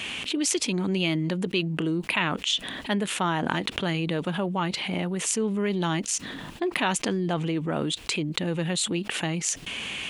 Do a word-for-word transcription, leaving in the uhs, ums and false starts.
She was sitting on the end of the big blue couch, and the firelight played over her white hair with silvery lights and cast a lovely rose tint over her sweet face.